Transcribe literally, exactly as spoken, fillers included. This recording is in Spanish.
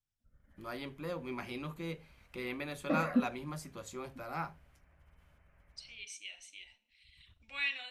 No hay empleo. Me imagino que, que en Venezuela la misma situación estará. Sí, sí, así es. Bueno,